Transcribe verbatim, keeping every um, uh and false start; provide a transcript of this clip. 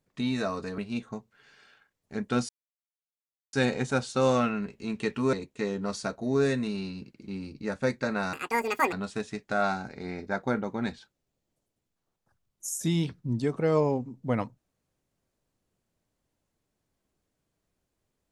partida o de mis hijos. Entonces, esas son inquietudes que nos sacuden y, y- y afectan a, a todos de una forma. No sé si está eh, de acuerdo con eso. Sí, yo creo, bueno,